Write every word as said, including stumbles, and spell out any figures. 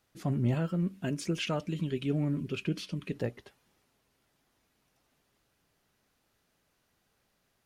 Von mehreren einzelstaatlichen Regierungen unterstützt und gedeckt.